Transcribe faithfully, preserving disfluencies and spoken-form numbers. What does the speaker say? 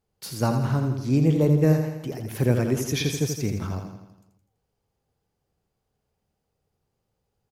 Zusammenhang jene Länder, die ein föderalistisches System haben.